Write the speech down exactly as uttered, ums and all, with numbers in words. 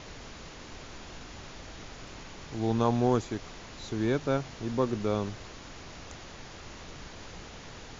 луномосик света и богдан